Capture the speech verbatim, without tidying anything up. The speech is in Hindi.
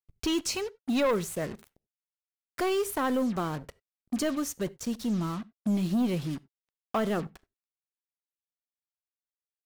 Teach him yourself. कई सालों बाद जब उस बच्चे की माँ नहीं रही और अब